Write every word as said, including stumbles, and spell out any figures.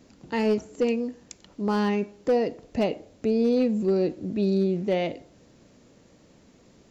I think my third pet peeve would be that